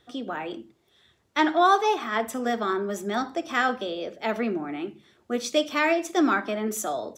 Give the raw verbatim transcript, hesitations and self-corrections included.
milky white, and all they had to live on was milk the cow gave every morning, which they carried to the market and sold.